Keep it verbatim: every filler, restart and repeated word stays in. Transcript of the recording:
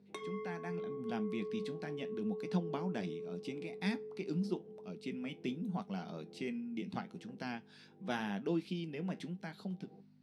Chúng ta đang làm, làm việc thì chúng ta nhận được một cái thông báo đẩy ở trên cái app, cái ứng dụng ở trên máy tính hoặc là ở trên điện thoại của chúng ta. Và đôi khi nếu mà chúng ta không thực